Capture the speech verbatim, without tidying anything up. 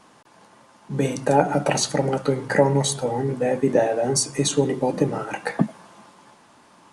Beta ha trasformato in Chrono Stone David Evans e suo nipote Mark.